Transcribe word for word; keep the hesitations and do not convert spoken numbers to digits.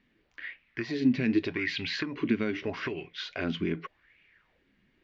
This is intended to be some simple devotional thoughts as we approach